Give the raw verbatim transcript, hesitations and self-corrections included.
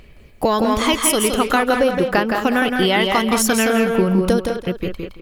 কম ঠাইত চলি থকাৰ বাবে দোকানখনৰ এয়াৰ কণ্ডিচনাৰৰ গোন্ধটো